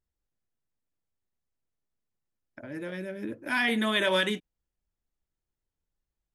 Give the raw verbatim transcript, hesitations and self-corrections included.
A ver, a ver, a ver. Ay, no, era Guarito.